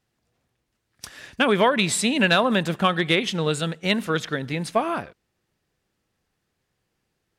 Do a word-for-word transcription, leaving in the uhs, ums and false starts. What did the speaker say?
Now, we've already seen an element of congregationalism in First Corinthians five.